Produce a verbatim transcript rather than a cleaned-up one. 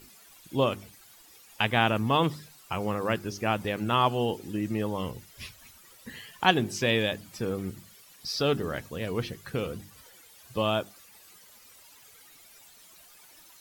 look, I got a month. I want to write this goddamn novel. Leave me alone. I didn't say that to him so directly. I wish I could. But